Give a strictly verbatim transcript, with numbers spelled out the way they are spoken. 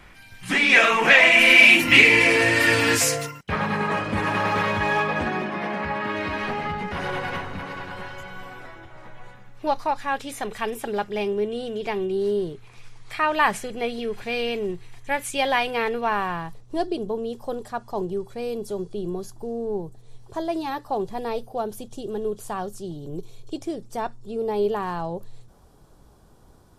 V O A News.หัวข้อข่าวที่สำคัญสำหรับแรงมื้อนี้มีดังนี้ข่าวล่าสุดในยูเครนรัสเซียรายงานว่าเรือบินบ่มีคนขับของยูเครนโจมตีมอสโกภรรยาของทนายความสิทธิมนุษย์สาวจีนที่ถูกจับอยู่ในลาว